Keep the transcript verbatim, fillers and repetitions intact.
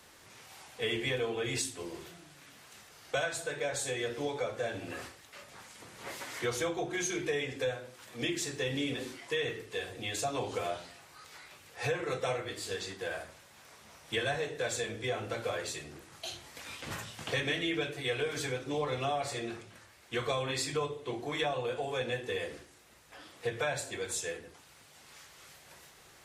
Ei vielä ole istunut. Päästäkää se ja tuokaa tänne. Jos joku kysyy teiltä, miksi te niin teette, niin sanokaa, Herra tarvitsee sitä, ja lähettää sen pian takaisin. He menivät ja löysivät nuoren aasin, joka oli sidottu kujalle oven eteen. He päästivät sen.